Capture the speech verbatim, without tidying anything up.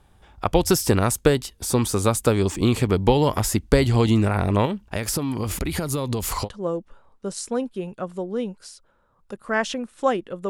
A po ceste naspäť som sa zastavil v Inchebe. Bolo asi päť hodín ráno a jak som prichádzal do vchodu, the slinking of the lynx, the crashing flight of the